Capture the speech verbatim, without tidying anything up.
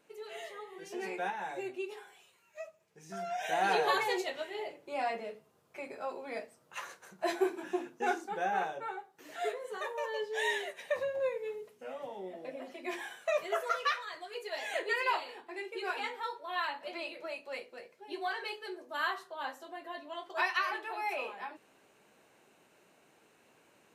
This is bad. Cookie guy. This is bad. Did you pass the chip of it? Yeah, I did. Cookie. Oh, yes. This is bad. No. Okay, keep going. It is only come on. Let me do it. Let me no, do no, it. I'm gonna keep you going. You can't help laugh. Blake, Blake, Blake, Blake. You want to make them lash blast. Oh my god, you want to put like I, I, don't worry. I'm